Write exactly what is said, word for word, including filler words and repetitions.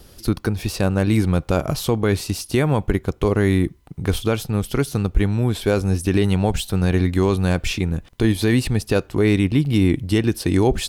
Конфессионализм — это особая система, при которой государственное устройство напрямую связано с делением общества на религиозные общины. То есть в зависимости от твоей религии делится и общество